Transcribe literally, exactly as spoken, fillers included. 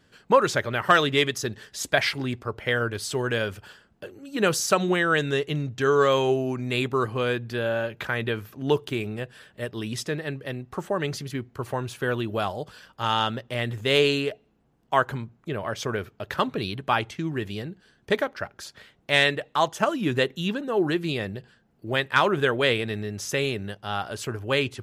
motorcycle. Now, Harley-Davidson specially prepared a sort of, you know, somewhere in the enduro neighborhood uh, kind of looking, at least, and, and, and performing, seems to be performs fairly well. Um, and they are, com- you know, are sort of accompanied by two Rivian pickup trucks. And I'll tell you that even though Rivian went out of their way in an insane uh, sort of way to